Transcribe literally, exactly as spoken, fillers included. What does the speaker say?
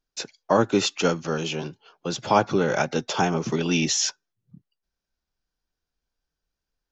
The orchestra version was popular at the time of release.